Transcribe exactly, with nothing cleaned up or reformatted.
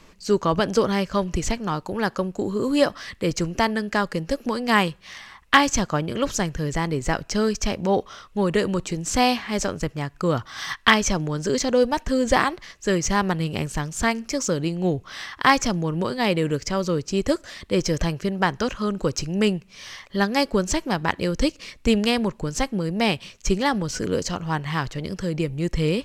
Dù có bận rộn hay không thì sách nói cũng là công cụ hữu hiệu để chúng ta nâng cao kiến thức mỗi ngày. Ai chả có những lúc dành thời gian để dạo chơi, chạy bộ, ngồi đợi một chuyến xe hay dọn dẹp nhà cửa. Ai chả muốn giữ cho đôi mắt thư giãn, rời xa màn hình ánh sáng xanh trước giờ đi ngủ. Ai chả muốn mỗi ngày đều được trau dồi tri thức để trở thành phiên bản tốt hơn của chính mình. Lắng nghe cuốn sách mà bạn yêu thích, tìm nghe một cuốn sách mới mẻ chính là một sự lựa chọn hoàn hảo cho những thời điểm như thế.